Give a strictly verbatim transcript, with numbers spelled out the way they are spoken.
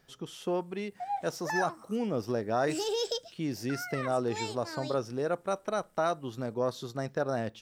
sobre essas lacunas legais que existem na legislação brasileira para tratar dos negócios na internet.